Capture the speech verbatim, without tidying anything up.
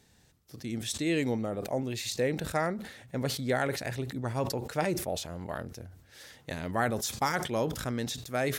tot die investering om naar dat andere systeem te gaan. En wat je jaarlijks eigenlijk überhaupt al kwijt was aan warmte. Ja, en waar dat spaak loopt, gaan mensen twijfelen